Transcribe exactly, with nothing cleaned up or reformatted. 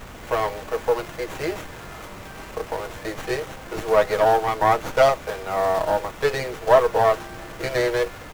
from Performance P Cs. Performance P C. This is where I get all my mod stuff and uh, all my fittings, water blocks, you name it.